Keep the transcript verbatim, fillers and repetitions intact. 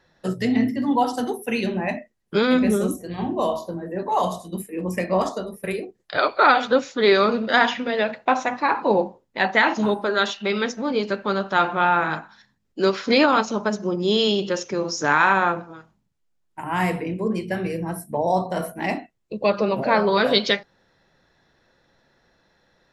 Tem gente que não gosta do frio, né? Tem pessoas Uhum. que não gostam, mas eu gosto do frio. Você gosta do frio? Eu gosto do frio, eu acho melhor que passar calor. Até as roupas eu acho bem mais bonita quando eu tava no frio, as roupas bonitas que eu usava. Ah, é bem bonita mesmo, as botas, né? Enquanto no calor a Bota. gente